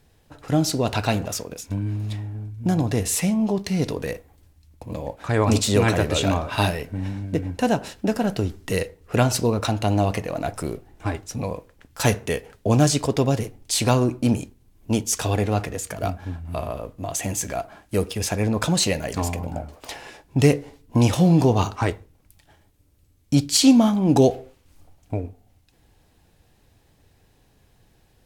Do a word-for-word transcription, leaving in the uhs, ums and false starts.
フランス語は高いんだそうです。なので戦後程度でこの日常会話が、はい、でただだからといってフランス語が簡単なわけではなく、はい、そのかえって同じ言葉で違う意味に使われるわけですから、うんうんうん、あまあ、センスが要求されるのかもしれないですけども、で日本語は、はい、いちまんご